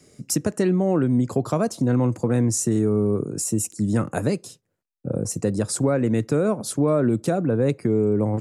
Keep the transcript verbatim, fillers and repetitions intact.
c'est pas tellement le micro-cravate finalement le problème, c'est, euh, c'est ce qui vient avec, euh, c'est-à-dire soit l'émetteur, soit le câble avec euh,